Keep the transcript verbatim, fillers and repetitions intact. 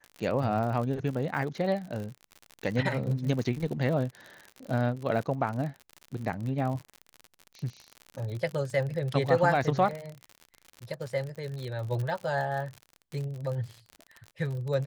kiểu Ờ, hả hầu như phim đấy ai cũng chết á. Ừ. Cả nhân ai cũng chết. nhân vật chính thì cũng thế rồi. Ờ, gọi là công bằng á, bình đẳng như nhau, Còn vậy chắc tôi xem cái phim kia không trước không có quá, ai sống phim sót. cái chắc tôi xem cái phim gì mà vùng đất uh, tiên bần phim quên